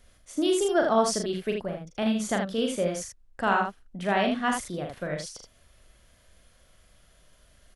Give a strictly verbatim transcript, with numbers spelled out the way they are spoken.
Sneezing will also be frequent and in some cases, cough, dry and husky at first.